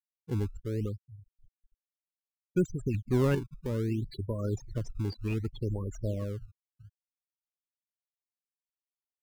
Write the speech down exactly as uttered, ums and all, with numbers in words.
in the corner. This is a great way to advise customers where to termite how